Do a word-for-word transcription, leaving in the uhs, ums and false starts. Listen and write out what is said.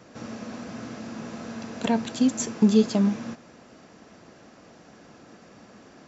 про птиц детям